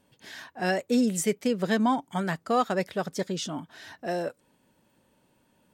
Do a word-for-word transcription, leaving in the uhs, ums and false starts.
euh, et ils étaient vraiment en accord avec leurs dirigeants. Euh,